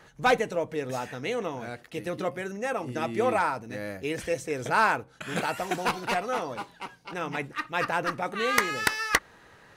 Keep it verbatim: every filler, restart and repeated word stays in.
Vai ter tropeiro lá também ou não? É, porque tem o tropeiro do Mineirão, que dá uma piorada, né? É. Eles terceirizaram, não tá tão bom como quero, não. Não, mas, mas tá dando pra comer ainda.